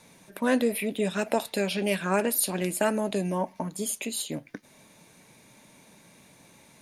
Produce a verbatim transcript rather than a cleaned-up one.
Point de vue du rapporteur général sur les amendements en discussion.